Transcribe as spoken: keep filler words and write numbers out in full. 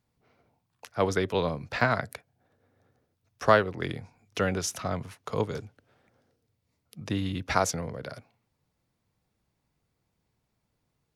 I was able to unpack privately during this time of COVID the passing of my dad.